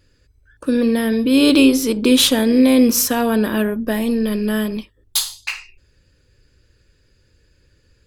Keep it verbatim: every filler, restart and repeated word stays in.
kumi na mbili zidisha nne ni sawa na arobaini na nane.